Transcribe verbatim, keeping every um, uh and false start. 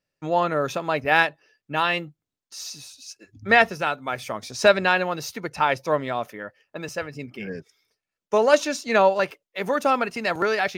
one or something like that. Nine. S- math is not my strong. So seven, nine, and one. The stupid ties throw me off here. And the seventeenth game. But let's just, you know, like if we're talking about a team that really actually